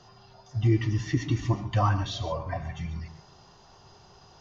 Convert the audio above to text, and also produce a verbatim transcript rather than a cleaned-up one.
Due to the fifty-foot dinosaur ravaging them.